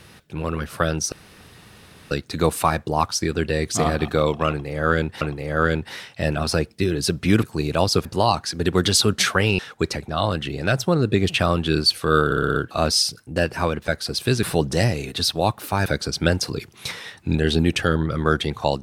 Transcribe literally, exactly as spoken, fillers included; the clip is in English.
And one of my friends, like, to go five blocks the other day because they uh, had to go run an errand, run an errand. And I was like, dude, it's a beautifully, it also blocks, but we're just so trained with technology. And that's one of the biggest challenges for us, that how it affects us physically. Full day, just walk five affects us mentally. And there's a new term emerging called